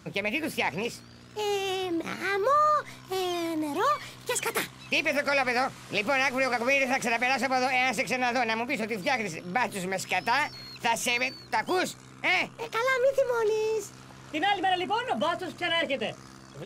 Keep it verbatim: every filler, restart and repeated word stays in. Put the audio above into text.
Και με τι τους φτιάχνεις? Ε, με άμμο, ε, νερό και σκατά. Τι είπε το κολόπεδο? Λοιπόν, άκουρε ο κακομοίρης, θα ξαναπεράσω από εδώ. Εάν σε ξαναδώ να μου πεις ότι φτιάχνεις μπάτσους με σκατά, θα σε... Τα ακούς? Ε? ε, καλά, μη θυμώνεις. Την άλλη μέρα λοιπόν ο μπάτσος ξανάρχεται.